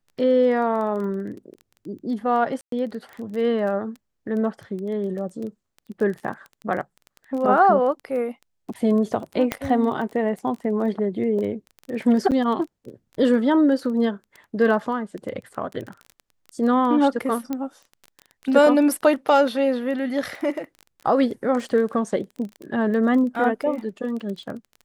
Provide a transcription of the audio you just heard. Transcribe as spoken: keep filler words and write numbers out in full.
Et hem, il il va essayer de trouver, heu, le meurtrier et il leur dit qu'il peut le faire. Voilà. Donc bon, Waouh, OK. c'est une histoire OK. extrêmement intéressante et moi je l'ai lue et je me souviens je viens de me souvenir de la fin et c'était extraordinaire. Sinon, je te OK, con ça marche. je te Non, con ne me spoil pas, je vais je vais le lire. ah oui, oh, je te le conseille. Heu, Le OK. Manipulateur de John Grisham.